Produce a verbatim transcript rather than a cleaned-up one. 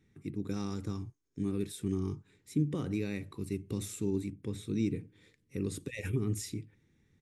educata, una persona simpatica, ecco, se posso, se posso dire, e lo spero, anzi.